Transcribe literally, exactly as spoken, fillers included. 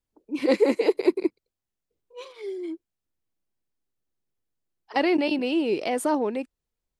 अरे नहीं नहीं, ऐसा होने